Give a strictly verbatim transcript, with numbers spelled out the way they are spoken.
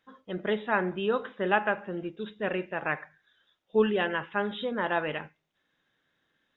Enpresa handiok zelatatzen dituzte herritarrak, Julian Assangeren arabera.